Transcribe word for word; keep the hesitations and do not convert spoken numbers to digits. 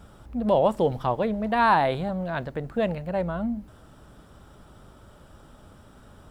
จะบอกว่าสวมเขาก็ยังไม่ได้มันอาจจะเป็นเพื่อนกันก็ได้มั้ง